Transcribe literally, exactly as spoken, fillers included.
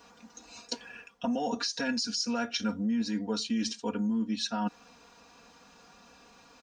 A more extensive selection of music was used for the movie soundtrack.